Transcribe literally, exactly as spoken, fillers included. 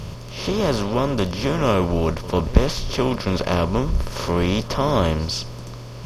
She has won the Juno Award for Best Children's Album three times.